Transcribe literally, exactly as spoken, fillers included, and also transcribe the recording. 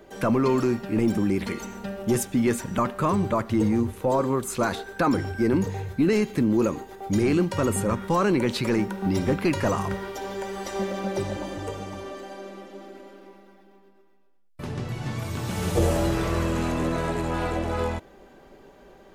தமிழோடு இணைந்துள்ளீர்கள். SBS dot com dot AU forward slash Tamil எனும் இணையத்தின் மூலம் மேலும் பல சிறப்பான நிகழ்ச்சிகளை நீங்கள் கேட்கலாம்.